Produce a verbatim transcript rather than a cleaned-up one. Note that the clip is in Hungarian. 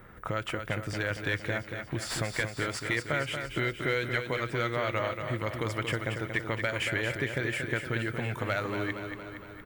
csökkent az értéke huszonkettőhöz képest. Ők gyakorlatilag arra hivatkozva csökkentették a belső értékelésüket, hogy ők a munkavállalói